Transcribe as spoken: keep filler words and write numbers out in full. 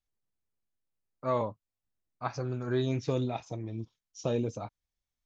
اه، احسن من اوريليان سول، احسن من سايلس.